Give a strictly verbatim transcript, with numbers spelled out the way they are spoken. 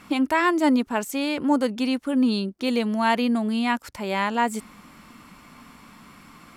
हेंथा हान्जानि फारसे मददगिरिफोरनि गेलेमुआरि नङि आखुथाया लाजि